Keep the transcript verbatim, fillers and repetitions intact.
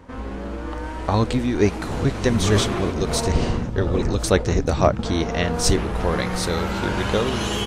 I'll give you a quick demonstration of what it looks to, or what it looks like to hit the hotkey and save recording. So here we go.